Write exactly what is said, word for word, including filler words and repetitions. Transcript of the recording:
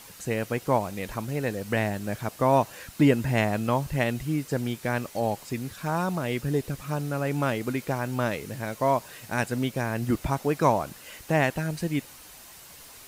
เซฟไว้ก่อนเนี่ยทำให้หลายๆแบรนด์นะครับก็เปลี่ยนแผนเนาะแทนที่จะมีการออกสินค้าใหม่ผลิตภัณฑ์อะไรใหม่บริการใหม่นะฮะก็อาจจะมีการหยุดพักไว้ก่อนแต่ตามสถิติ